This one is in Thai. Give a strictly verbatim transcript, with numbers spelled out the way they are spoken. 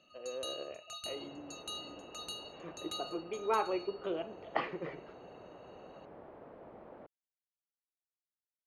เออไอ้ไอ้สัตว์มันวิ่งมากเลยกูเขิน